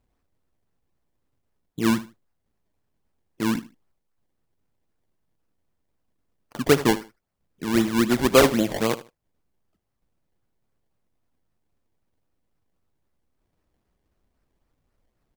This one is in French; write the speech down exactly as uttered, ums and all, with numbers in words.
Oui. Oui. Tout à fait. J'ai joué des débats avec mon frère.